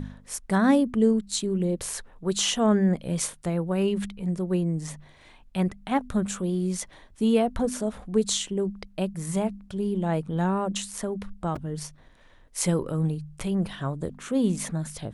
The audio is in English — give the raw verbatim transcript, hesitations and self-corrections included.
sky blue tulips which shone as they waved in the winds, and apple trees, the apples of which looked exactly like large soap bubbles. So only think how the trees must have